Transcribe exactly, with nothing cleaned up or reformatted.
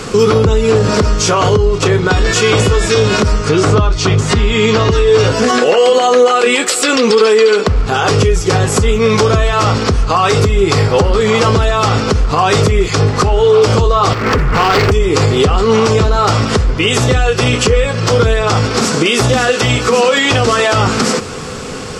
Turnayı çal, kemençeyi sazı, kızlar çeksin alayı, oğlanlar yıksın burayı, herkes gelsin buraya. Haydi oynamaya, haydi kol kola, haydi yan yana. Biz geldik hep buraya, biz geldik oynamaya.